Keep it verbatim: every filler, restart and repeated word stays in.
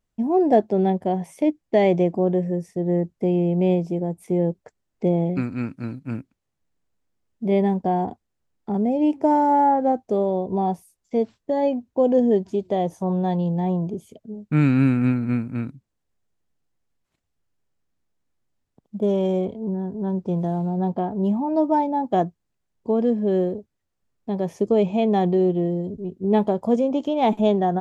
日本だとなんか接待でゴルフするっていうイメージが強くて、うんうんうんうん。で、なんかアメリカだと、まあ、接待ゴルフ自体そんなにないんですよね。うんうんうんうんうん。で、な、なんて言うんだろうな、なんか日本の場合なんかゴルフ、なんかすごい変なルール、なんか個人的には変だ